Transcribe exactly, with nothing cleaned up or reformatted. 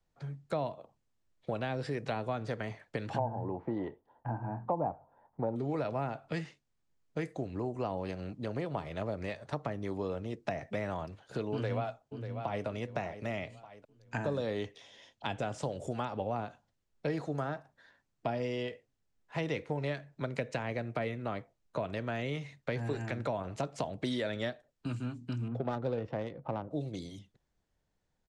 ก็หัวหน้าก็คือดราก้อนใช่ไหมเป็นพ่อของลูอ่าฟี่อ่าฮะก็แบบเหมือนรู้แหละว่าเอ้ยเอ้ยกลุ่มลูกเรายังยังไม่ไหวนะแบบเนี้ยถ้าไปนิวเวอร์นี่แตกแน่นอนคือรู้อือฮึเลยว่าอือฮึไปตอนนี้แตกแน่ก็เลยอ่าอาจจะส่งคูมะบอกว่าเอ้ยคูมะไปให้เด็กพวกเนี้ยมันกระจายกันไปหน่อยก่อนได้ไหมไปอ่ฝึกกันก่อานสักสองปีอะไรเงี้ยอือฮึอือฮึคูมะก็เลยใช้พลังอุ้งหมี